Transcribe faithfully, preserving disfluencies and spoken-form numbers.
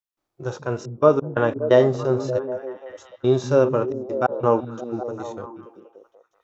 Descansava durant aquell any sencer, abstenint-se de participar en algunes competicions.